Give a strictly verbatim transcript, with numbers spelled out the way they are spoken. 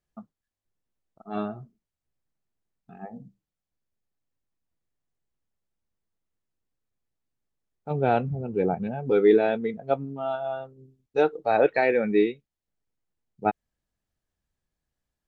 Ờ, đấy. Không cần không cần rửa lại nữa, bởi vì là mình đã ngâm ờ, nước và ớt cay rồi còn gì.